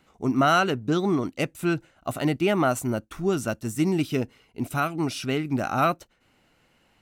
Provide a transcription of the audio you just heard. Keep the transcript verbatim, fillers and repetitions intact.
und male Birnen und Äpfel auf eine dermaßen natursatte, sinnliche, in Farben schwelgende Art,